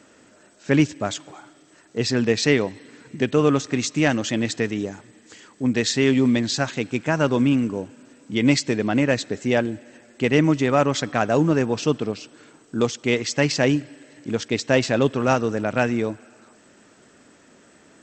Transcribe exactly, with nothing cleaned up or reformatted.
Feliz Pascua. Es el deseo de todos los cristianos en este día, un deseo y un mensaje que cada domingo, y en este de manera especial, queremos llevaros a cada uno de vosotros, los que estáis ahí y los que estáis al otro lado de la radio,